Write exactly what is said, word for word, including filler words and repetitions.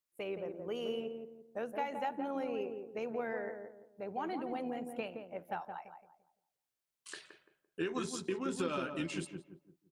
Saban Lee, those guys definitely, they were, they wanted to win this game, it felt like. It was, it was uh, interesting.